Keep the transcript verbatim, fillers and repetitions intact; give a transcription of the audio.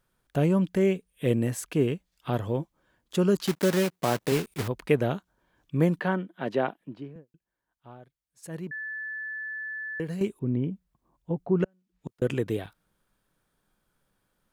ᱛᱟᱭᱚᱢᱛᱮ N S K ᱟᱨᱦᱚᱸ ᱪᱚᱞᱚᱛᱪᱤᱛᱟᱹᱨ ᱨᱮ ᱯᱟᱴᱷ ᱮ ᱮᱦᱚᱵ ᱠᱮᱫᱟ, ᱢᱮᱱᱠᱷᱟᱱ ᱟᱡᱟᱜ ᱡᱤᱦᱟᱹᱞ ᱟᱨ ᱥᱟᱹᱨᱤ ᱵᱮᱣᱨᱟ ᱞᱟᱹᱲᱦᱟᱹᱭ ᱩᱱᱤ ᱚᱠᱩᱞᱟᱱ ᱩᱛᱟᱹᱨ ᱞᱮᱫᱮᱭᱟ ᱾